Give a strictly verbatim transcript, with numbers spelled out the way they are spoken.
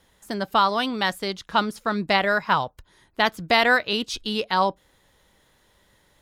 And the following message comes from BetterHelp. That's Better, H E L P.